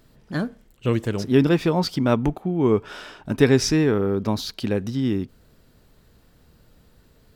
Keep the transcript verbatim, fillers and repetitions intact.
Hein ? Jean-Louis Tallon. Il y a une référence qui m'a beaucoup euh, intéressé euh, dans ce qu'il a dit et